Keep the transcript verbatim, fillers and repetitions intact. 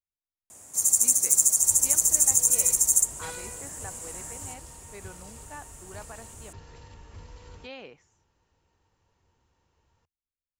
Dice, siempre la quiere, a veces la puede tener, pero nunca dura para siempre. ¿Qué es?